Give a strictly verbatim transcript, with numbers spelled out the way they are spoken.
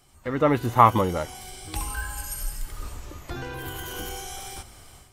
Every time it's just half money back.